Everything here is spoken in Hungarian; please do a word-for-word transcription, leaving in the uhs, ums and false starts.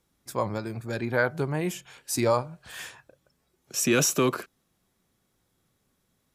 Itt van velünk Very Rare Döme is. Szia! Sziasztok!